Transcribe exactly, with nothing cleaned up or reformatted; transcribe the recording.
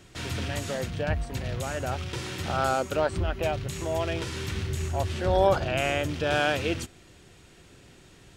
with the mangrove jacks in there later. Uh, but I snuck out this morning offshore, and uh, it's